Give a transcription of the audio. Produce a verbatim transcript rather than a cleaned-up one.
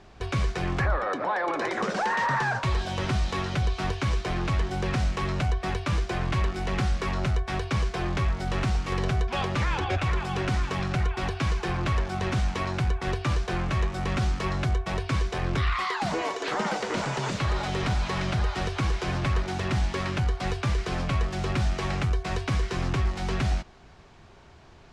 Terror, violent hatred.